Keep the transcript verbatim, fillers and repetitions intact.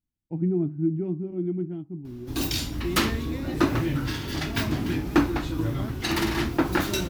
Oynamak, hıncı olsa oynama şansı buluyor.